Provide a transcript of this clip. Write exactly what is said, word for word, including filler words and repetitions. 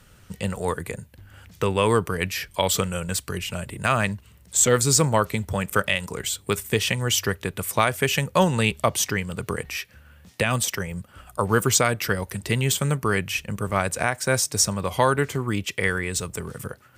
in Oregon. The lower bridge, also known as Bridge ninety-nine, serves as a marking point for anglers, with fishing restricted to fly fishing only upstream of the bridge. Downstream, a riverside trail continues from the bridge and provides access to some of the harder to reach areas of the river.